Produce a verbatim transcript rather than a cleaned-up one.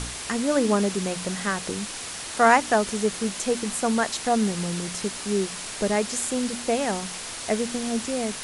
I really wanted to make them happy, for I felt as if we'd taken so much from them when we took you, but I just seemed to fail, everything I did.